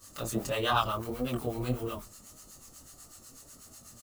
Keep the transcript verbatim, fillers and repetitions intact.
ตัดสินใจยากครับผมไม่เป็นคงไม่รู้หรอก